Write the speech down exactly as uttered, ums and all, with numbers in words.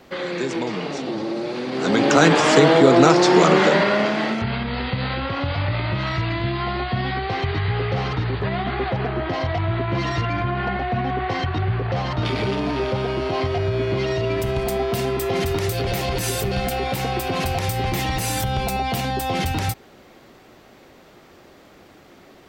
At this moment, I'm inclined to think you're not one of them.